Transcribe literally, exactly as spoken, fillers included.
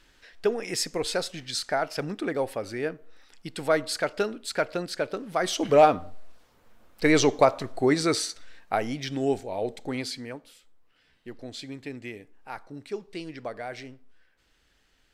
Então esse processo de descarte é muito legal fazer, e tu vai descartando, descartando, descartando, vai sobrar três ou quatro coisas, aí de novo, autoconhecimento, eu consigo entender, ah, com o que eu tenho de bagagem,